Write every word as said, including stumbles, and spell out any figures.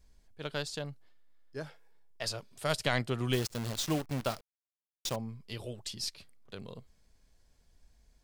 Peter Christian. Ja. Altså, første gang, da du læste den her, slog den der som erotisk på den måde?